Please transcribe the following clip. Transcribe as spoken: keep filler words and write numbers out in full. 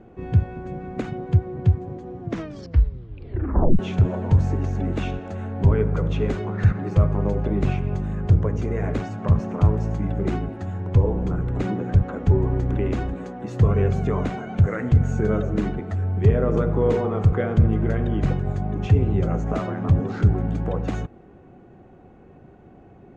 Среди свеч, Ноев ковчег ваш внезапно дал трещину. Мы потерялись в пространстве и времени. Кто мы, откуда, какой мы племя. История стерта, границы размыты. Вера закована в камне гранита. Учение расставлено на лживые гипотезы.